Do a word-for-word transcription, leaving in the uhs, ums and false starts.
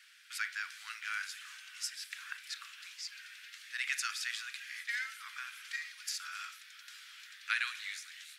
It's like that one guy's like, oh, he's this guy, he's crazy. Then he gets off stage like, hey dude, I'm F D, what's up? I don't usually